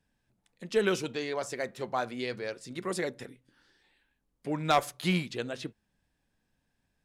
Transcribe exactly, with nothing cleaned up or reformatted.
Εν και λέω ότι είμαστε κάτι οπαδί ever, στην Κύπρο είμαστε καλύτεροι. Που να βγει και να έχει